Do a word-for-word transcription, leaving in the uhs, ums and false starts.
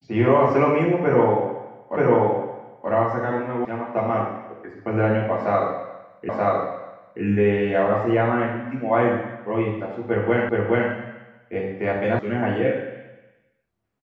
Sí, bro, hace lo mismo, pero, pero ahora va a sacar un nuevo que se llama Está Mal, porque ese fue el del año pasado, el pasado. El de ahora se llama El Último Baile, bro, y está súper bueno. Este, apenas ayer